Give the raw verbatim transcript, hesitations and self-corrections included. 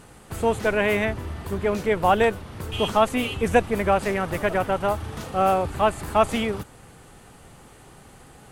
अफसोस कर रहे हैं क्योंकि उनके वालिद को खासी इज़्ज़त की निगाह से यहाँ देखा जाता था। खास खासी